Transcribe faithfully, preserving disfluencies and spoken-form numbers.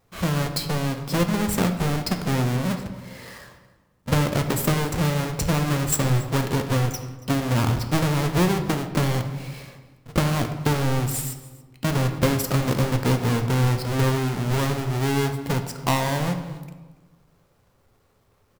how to give myself room to breathe, but at the same time tell myself when it was enough. You know, I really think that that is, you know, based on the individual. There's no one rule fits all.